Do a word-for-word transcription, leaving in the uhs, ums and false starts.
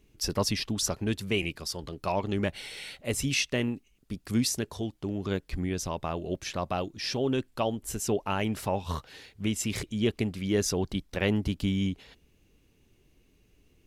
Das ist die Aussage, nicht weniger, sondern gar nicht mehr. Es ist dann bei gewissen Kulturen, Gemüseanbau, Obstanbau, schon nicht ganz so einfach, wie sich irgendwie so die trendige